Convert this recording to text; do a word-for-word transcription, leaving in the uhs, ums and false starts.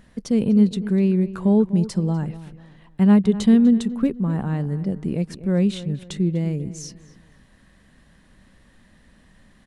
It in a degree recalled me to life, and I determined to quit my island at the expiration of two days.